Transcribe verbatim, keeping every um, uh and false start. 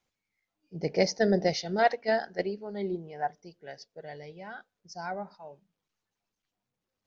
D'aquesta mateixa marca deriva una línia d'articles per a la llar Zara Home.